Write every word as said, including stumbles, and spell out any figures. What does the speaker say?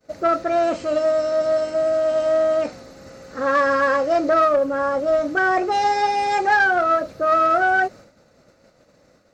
Popreșe, avem dom, avem bărbe, noci, coi.